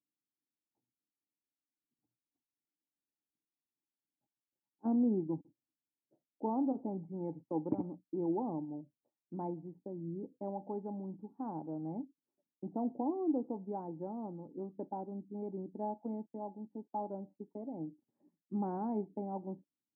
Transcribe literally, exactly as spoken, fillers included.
Amigo, quando eu tenho dinheiro sobrando, eu amo, mas isso aí é uma coisa muito rara, né? Então, quando eu estou viajando, eu separo um dinheirinho para conhecer alguns restaurantes diferentes. Mas tem alguns.